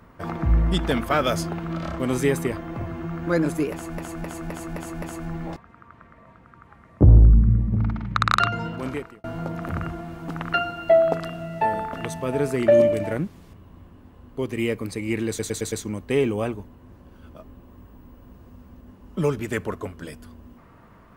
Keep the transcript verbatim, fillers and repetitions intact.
Y te enfadas. Buenos días, tía. Buenos días. Es, es, es, es, es. Buen día, tío. Eh, ¿Los padres de Ailul vendrán? Podría conseguirles ese, ese, ese, un hotel o algo. Lo olvidé por completo.